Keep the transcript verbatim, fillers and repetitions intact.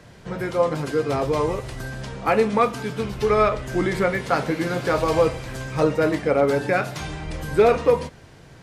मध्ये जाऊन हजर राहावं आणि मग तिथून पुढं पोलिसांनी तातडीनं त्याबाबत हालचाली कराव्या. त्या जर तो